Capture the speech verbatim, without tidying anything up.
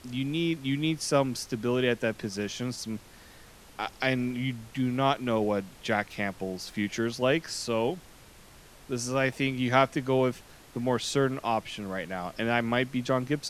you need you need some stability at that position. Some, uh, and you do not know what Jack Campbell's future is like. So this is, I think, you have to go with the more certain option right now. And I might be John Gibson.